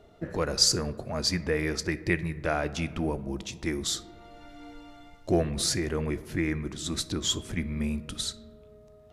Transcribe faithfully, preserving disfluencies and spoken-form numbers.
o coração com as ideias da eternidade e do amor de Deus. Como serão efêmeros os teus sofrimentos,